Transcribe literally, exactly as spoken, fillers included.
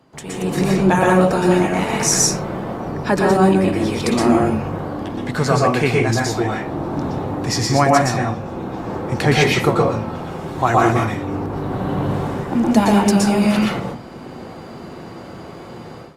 Dreaming barrel behind an axe. How do I know you'll be here tomorrow? Because I'm the king, that's why. This is my town. In case you've forgotten, I run it. I'm dying, Antonio.